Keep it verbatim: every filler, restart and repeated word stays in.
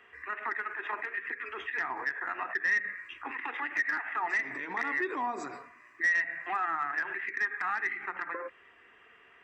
transportando o pessoal até o distrito industrial. Essa era a nossa ideia, como se fosse uma integração, né? É maravilhosa. É, uma, é um bicicletário, a gente está trabalhando